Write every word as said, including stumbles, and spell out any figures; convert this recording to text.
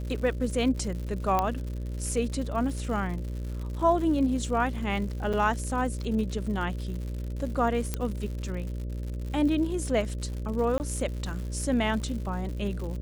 It represented the god seated on a throne, holding in his right hand a life-sized image of Nike, the goddess of victory, and in his left a royal scepter surmounted by an eagle.